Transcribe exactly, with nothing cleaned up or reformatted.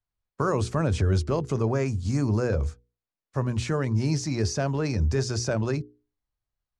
Burroughs Furniture is built for the way you live. From ensuring easy assembly and disassembly